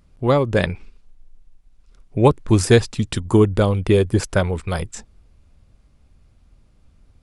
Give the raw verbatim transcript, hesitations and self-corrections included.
Well then, what possessed you to go down there this time of night?